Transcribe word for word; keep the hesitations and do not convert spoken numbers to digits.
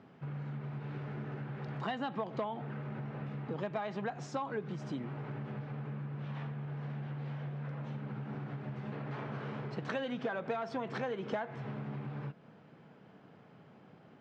Très important de préparer ce plat sans le pistil. C'est très délicat, l'opération est très délicate.